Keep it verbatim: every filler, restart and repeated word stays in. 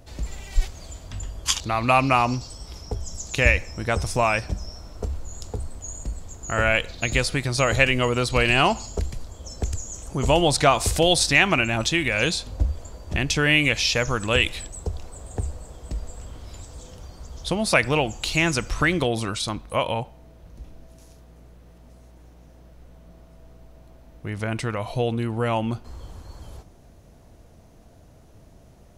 Nom nom nom. Okay, we got the fly. Alright, I guess we can start heading over this way now. We've almost got full stamina now too, guys. Entering a Shepherd Lake. It's almost like little cans of Pringles or something. Uh-oh. We've entered a whole new realm.